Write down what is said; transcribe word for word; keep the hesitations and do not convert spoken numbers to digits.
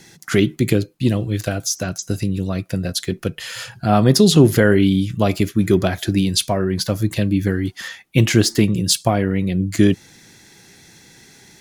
great, because, you know, if that's that's the thing you like, then that's good. But um, it's also very, like, if we go back to the inspiring stuff, it can be very interesting, inspiring, and good